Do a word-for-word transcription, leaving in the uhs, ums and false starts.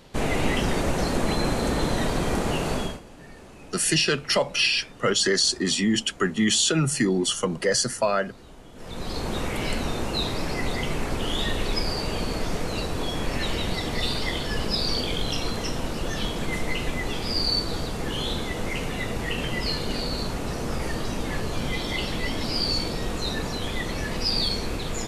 The Fischer-Tropsch process is used to produce synfuels from gasified